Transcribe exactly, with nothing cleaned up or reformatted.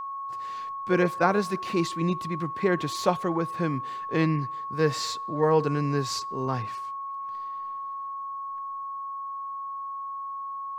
But if that is the case, we need to be prepared to suffer with him in this world and in this life.